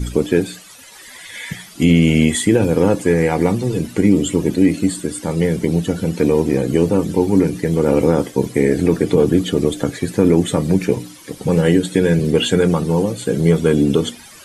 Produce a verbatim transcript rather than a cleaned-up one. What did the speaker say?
coches. Y sí, la verdad, eh, hablando del Prius, lo que tú dijiste también, que mucha gente lo odia, yo tampoco lo entiendo, la verdad, porque es lo que tú has dicho, los taxistas lo usan mucho. Bueno, ellos tienen versiones más nuevas, el mío es del dos